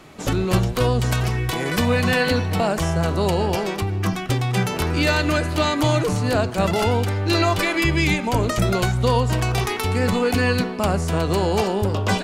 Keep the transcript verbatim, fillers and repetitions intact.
Los dos quedó en el pasado, ya nuestro amor se acabó. Lo que vivimos los dos quedó en el pasado.